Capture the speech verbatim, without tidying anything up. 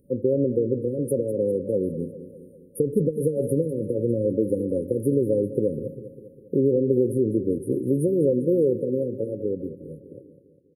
Payment வந்து transfer ஆகிற தான் இது. கட்சி பாஸ் ஆச்சுன்னா டக்குன்னு அவங்க போய் ஜாயின் ஆகும். கட்சியில் வச்சுருவாங்க. இது ரெண்டு கட்சி இருந்து போச்சு. விஜய் வந்து தனியாக ட்ராக் ஓட்டிட்டு